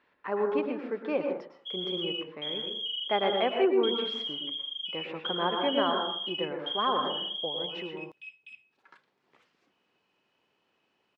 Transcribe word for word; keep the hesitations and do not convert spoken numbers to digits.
I will give you for gift, continued the fairy, that at every word you speak, there shall come out of your mouth either a flower or a jewel.